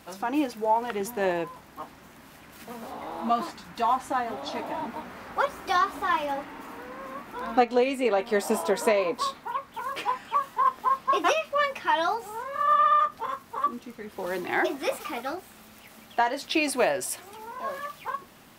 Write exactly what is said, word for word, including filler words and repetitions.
What's funny is Walnut is the most docile chicken. What's docile? Like lazy, like your sister Sage. Is this one Cuddles? One, two, three, four in there. Is this Cuddles? That is Cheese Whiz. Oh.